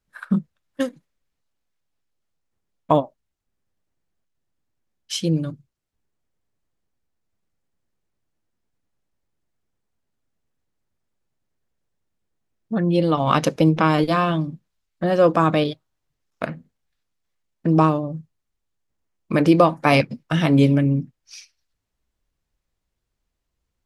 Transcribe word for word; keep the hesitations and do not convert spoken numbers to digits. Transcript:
ออกชินเนาะวันเย็นเหรออาจจะเป็นปลาย่างน่าจะเอาปลาไปมันเบาเหมือนที่บอกไปอาหารเย็นมัน